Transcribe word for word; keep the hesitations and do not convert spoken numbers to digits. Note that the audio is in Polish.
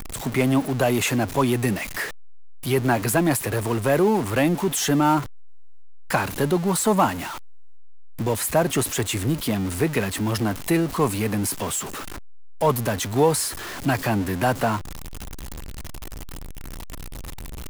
W skupieniu udaje się na pojedynek. Jednak zamiast rewolweru w ręku trzyma kartę do głosowania. Bo w starciu z przeciwnikiem wygrać można tylko w jeden sposób. Oddać głos na kandydata